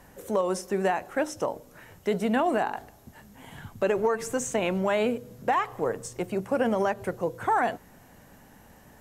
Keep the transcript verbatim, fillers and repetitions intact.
flows through that crystal. Did you know that? But it works the same way backwards. If you put an electrical current